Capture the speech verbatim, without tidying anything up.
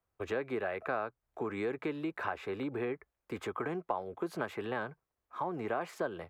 म्हज्या गिरायकाक कुरियर केल्ली खाशेली भेट तिचेकडेन पावूंकच नाशिल्ल्यान हांव निराश जाल्लें.